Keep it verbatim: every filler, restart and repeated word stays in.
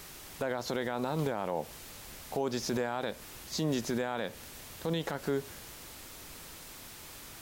だがそれが何であろう、口実であれ真実であれ、とにかく